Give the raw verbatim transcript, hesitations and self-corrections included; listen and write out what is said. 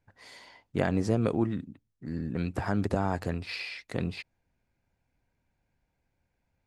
يعني زي ما اقول الامتحان بتاعها كانش كانش